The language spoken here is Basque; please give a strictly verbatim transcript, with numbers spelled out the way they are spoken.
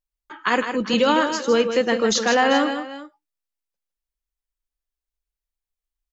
arku tiroa, zuhaitzetako eskalada...